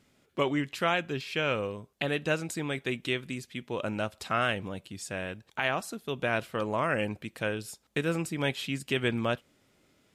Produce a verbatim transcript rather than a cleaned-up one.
But we've tried the show, and it doesn't seem like they give these people enough time, like you said. I also feel bad for Lauren because it doesn't seem like she's given much